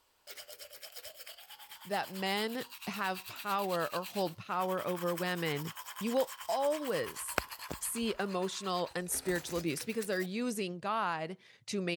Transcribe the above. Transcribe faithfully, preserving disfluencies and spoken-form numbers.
that men have power or hold power over women, you will always see emotional and spiritual abuse because they're using God to